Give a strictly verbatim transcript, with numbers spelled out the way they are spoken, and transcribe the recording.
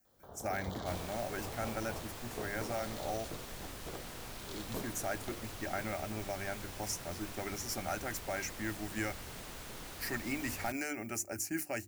sein kann. Ne? Aber ich kann relativ gut vorhersagen auch, wie viel Zeit wird mich die eine oder andere Variante kosten. Also ich glaube, das ist so ein Alltagsbeispiel, wo wir schon ähnlich handeln und das als hilfreich